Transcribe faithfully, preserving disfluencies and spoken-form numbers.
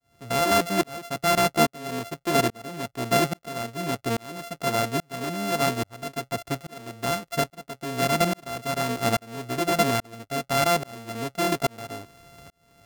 ಭಾರತೀಯ ಸುತ್ತುವರಿದರು ಮತ್ತು ದೈಹಿಕವಾಗಿ ಮತ್ತು ಮಾನಸಿಕವಾಗಿ ಗಣನೀಯವಾಗಿ ಹದಗೆಟ್ಟ ಸ್ಥಿತಿಯಲ್ಲಿದ್ದ ಛತ್ರಪತಿ ಎರಡನೇ ರಾಜಾರಾಮ್ ಅವರನ್ನು ಬಿಡುಗಡೆ ಮಾಡುವಂತೆ ತಾರಾಬಾಯಿಯನ್ನು ಕೇಳಿಕೊಂಡರು.